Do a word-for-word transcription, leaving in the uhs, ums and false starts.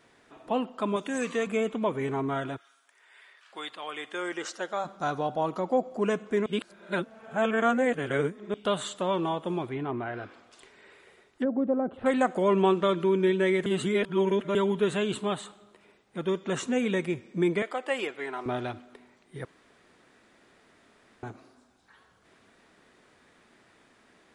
palkama töötegijad oma Veinamäele. Kui ta oli töölistega päevapalga kokku leppinud, häälera needele võttas ta nad oma Veinamäele. Ja kui ta läks välja kolmandal tunnil nägi siia turud jõude seismas ja ta ütles neilegi, minge ka teie Veinamäele. Ja